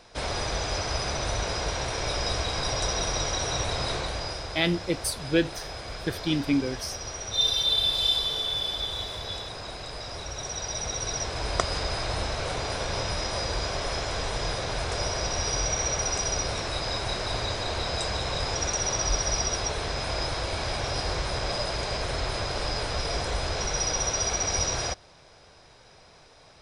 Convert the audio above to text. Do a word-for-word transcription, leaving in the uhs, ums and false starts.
And it's with fifteen fingers.